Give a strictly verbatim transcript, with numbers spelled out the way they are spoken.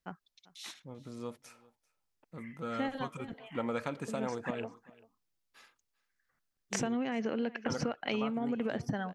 صح صح. بالظبط. طب آه، فعلا فترة لما دخلت ثانوي طيب. ثانوي عايزة اقول لك انا أسوأ كنت سمعت أيام ان عمري انت بقى الثانوي.